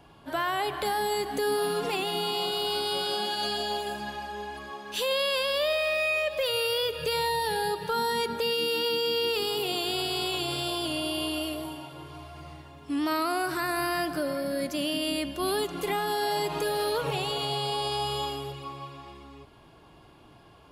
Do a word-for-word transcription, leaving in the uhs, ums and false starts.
बाट तुमे हे विद्यापति महागौरी पुत्र